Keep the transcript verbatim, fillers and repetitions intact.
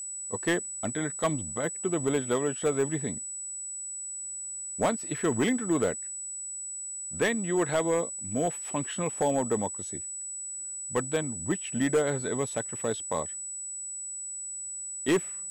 okay, until it comes back to the village level which does everything. Once, if you are willing to do that, then you would have a more functional form of democracy. But then which leader has ever sacrificed power? If